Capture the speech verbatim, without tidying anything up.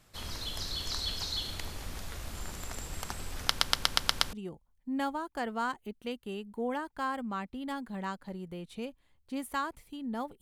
નવા કરવા એટલે કે ગોળાકાર માટીના ઘડા ખરીદે છે જે સાતથી નવ